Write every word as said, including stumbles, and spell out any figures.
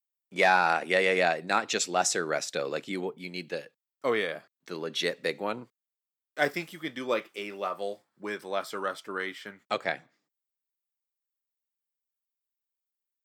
Yeah, yeah, yeah, yeah. Not just lesser resto. Like you, you need the oh yeah, the legit big one. I think you can do like a level with lesser restoration. Okay.